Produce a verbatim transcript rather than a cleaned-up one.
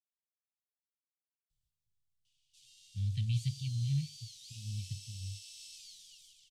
แต่มีสกิลใช่ไหมมีสกิล